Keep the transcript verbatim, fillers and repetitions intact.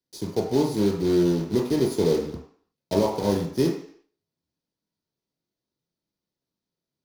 se propose de bloquer le soleil, alors qu'en réalité,